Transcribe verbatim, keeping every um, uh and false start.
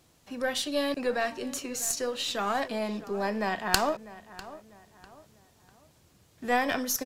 You brush again, go back into still shot and blend that out. Then I'm just going